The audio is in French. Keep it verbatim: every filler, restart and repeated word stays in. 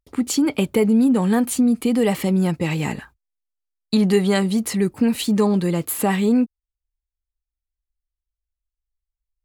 Poutine est admis dans l'intimité de la famille impériale. Il devient vite le confident de la tsarine